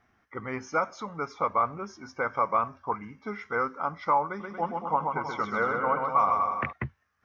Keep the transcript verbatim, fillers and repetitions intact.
Gemäß Satzung des Verbandes ist der Verband politisch, weltanschaulich und konfessionell neutral.